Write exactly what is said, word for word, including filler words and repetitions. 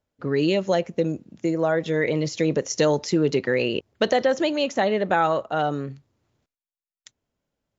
degree of like the the larger industry, but still to a degree. But that does make me excited about um